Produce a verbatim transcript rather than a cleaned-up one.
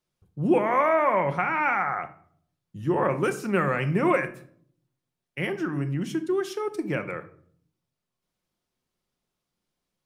Whoa, ha! You're a listener, I knew it. Andrew and you should do a show together.